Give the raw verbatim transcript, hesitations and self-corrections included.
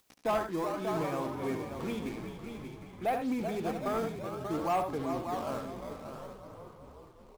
Start your email with greetings. Let me be the first to welcome you to Earth.